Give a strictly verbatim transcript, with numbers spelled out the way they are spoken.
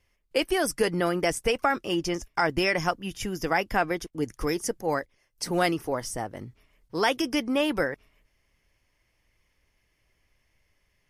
It feels good knowing that State Farm agents are there to help you choose the right coverage with great support twenty-four seven. Like a good neighbor,